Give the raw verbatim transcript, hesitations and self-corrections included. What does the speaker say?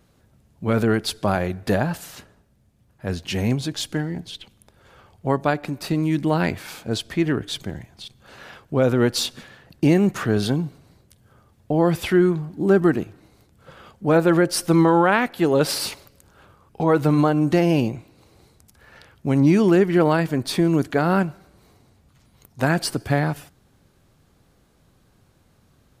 whether it's by death, as James experienced, or by continued life, as Peter experienced, whether it's in prison or through liberty, whether it's the miraculous or the mundane. When you live your life in tune with God, that's the path